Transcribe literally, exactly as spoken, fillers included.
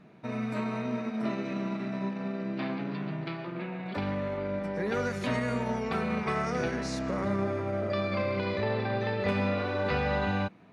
And you're the fuel in my spark.